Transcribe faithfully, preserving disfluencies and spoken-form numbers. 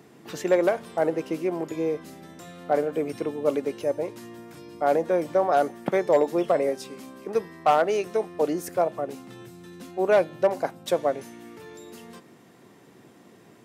खुशी लगला पानी देखिए मुझे पानी भीतर को गली देखा पानी तो एकदम आंठुए तल को ही पानी अच्छी किंतु पानी एकदम परिष्कार पानी पूरा एकदम काच पानी।